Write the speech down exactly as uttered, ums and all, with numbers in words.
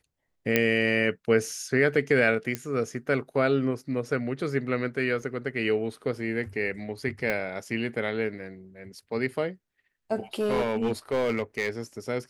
Eh, pues fíjate que de artistas así tal cual no, no sé mucho, simplemente yo hace cuenta que yo busco así de que música así literal en, en, en Spotify, Ok. busco, busco lo que es este, ¿sabes